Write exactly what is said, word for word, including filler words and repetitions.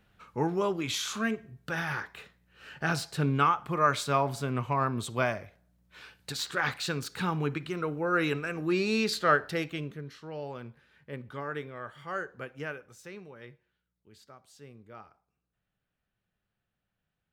Or will we shrink back as to not put ourselves in harm's way? Distractions come, we begin to worry, and then we start taking control and, and guarding our heart, but yet at the same way, we stop seeing God.